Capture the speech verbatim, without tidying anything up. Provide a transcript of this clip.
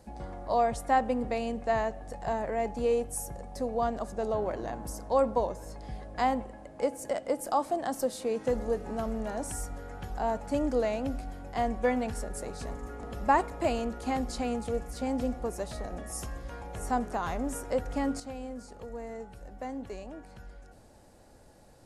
or stabbing pain that uh, radiates to one of the lower limbs, or both. And it's, it's often associated with numbness, uh, tingling, and burning sensation. Back pain can change with changing positions. Sometimes it can change with bending.